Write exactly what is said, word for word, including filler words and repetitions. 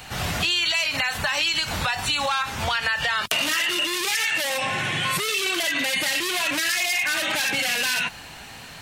ile inastahili kupatiwa mwanadamu. Na ndugu yako si yule mmezaliwa naye au kabila lako.